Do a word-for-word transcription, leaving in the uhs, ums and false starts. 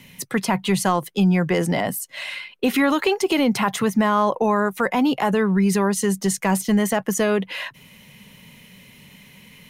protect yourself in your business. If you're looking to get in touch with Mel or for any other resources discussed in this episode,